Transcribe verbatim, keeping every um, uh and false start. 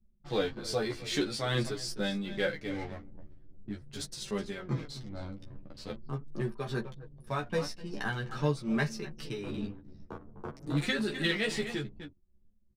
play. It's like if you shoot the scientists, then you get a game over. You've just destroyed the evidence. No, that's it. Oh, you've got a fireplace key and a cosmetic key. You could, I guess you could